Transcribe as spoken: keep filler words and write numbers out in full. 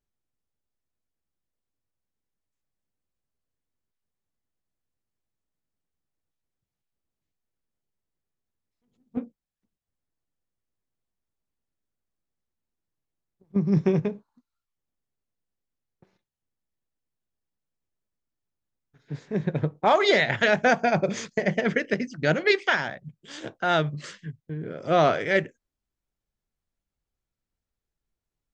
Oh yeah, everything's gonna be fine. Um, uh, and